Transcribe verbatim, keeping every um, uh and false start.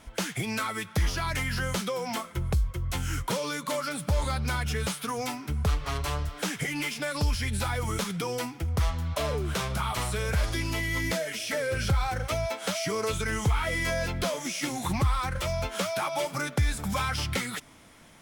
І навіть тиша ріже вдома, коли кожен спогад наче струм, і ніч не глушить зайвих дум. Та всередині є ще жар, що розриває товщу хмар. Та попри тиск важких